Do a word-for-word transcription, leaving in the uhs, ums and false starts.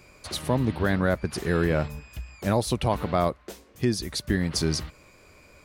from the Grand Rapids area and also talk about his experiences